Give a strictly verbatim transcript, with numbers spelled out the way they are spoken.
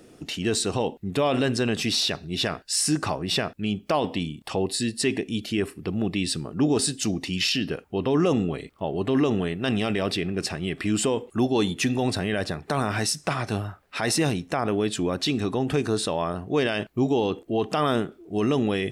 题的时候，你都要认真的去想一下，思考一下，你到底投资这个 E T F 的目的是什么？如果是主题式的，我都认为、哦、我都认为那你要了解那个产业。比如说如果以军工产业来讲，当然还是大的啊，还是要以大的为主啊，进可攻退可守啊。未来如果我当然我认为